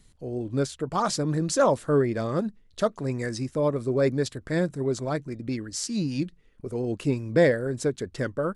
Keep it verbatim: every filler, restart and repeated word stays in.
Old Mister Possum himself hurried on, chuckling as he thought of the way Mister Panther was likely to be received, with Old King Bear in such a temper.